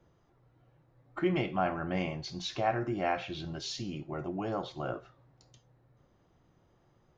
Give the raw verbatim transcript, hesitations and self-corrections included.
Cremate my remains and scatter the ashes in the sea where the whales live.